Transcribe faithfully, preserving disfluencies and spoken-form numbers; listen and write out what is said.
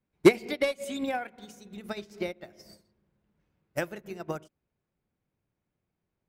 Yesterday, seniority signifies status. Everything about